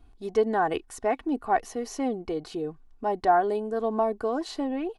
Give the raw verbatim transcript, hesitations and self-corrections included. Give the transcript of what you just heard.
You did not expect me quite so soon, did you, my darling little Margot, chérie?